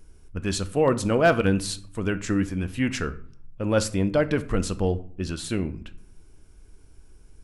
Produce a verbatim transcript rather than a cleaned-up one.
but this affords no evidence for their truth in the future, unless the inductive principle is assumed.